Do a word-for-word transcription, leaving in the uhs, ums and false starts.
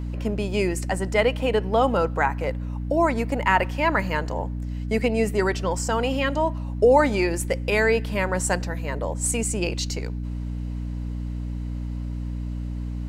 It can be used as a dedicated low mode bracket, or you can add a camera handle. You can use the original Sony handle or use the Arri Camera Center handle, C C H two.